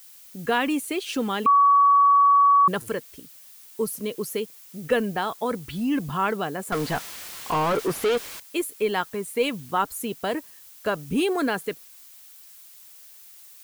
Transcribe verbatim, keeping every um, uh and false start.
गाड़ी से शुमाली नफरत थी। उसने उसे गंदा और भीड़ भाड़ वाला समझा और उसे इस इलाके से वापसी पर कभी मुनासिब